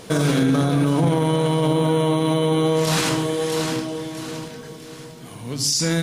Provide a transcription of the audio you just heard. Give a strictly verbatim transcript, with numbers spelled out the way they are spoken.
منو حسین